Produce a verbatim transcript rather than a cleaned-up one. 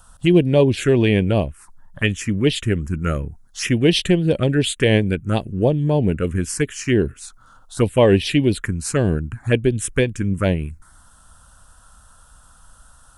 He would know surely enough, and she wished him to know. She wished him to understand that not one moment of his six years, so far as she was concerned, had been spent in vain.